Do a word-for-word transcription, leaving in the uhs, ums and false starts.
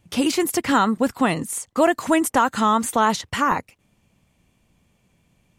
Occasions to come with Quince. Go to quince.com slash pack